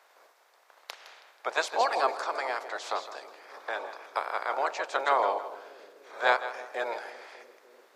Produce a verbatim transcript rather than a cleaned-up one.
But this morning I'm coming after something, and I, I want you to know that in